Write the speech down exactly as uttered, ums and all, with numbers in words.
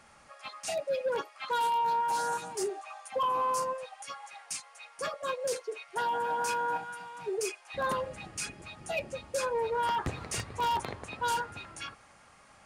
Baby, you're fine. Fine. Come on, let you come. Let's go. Let's go.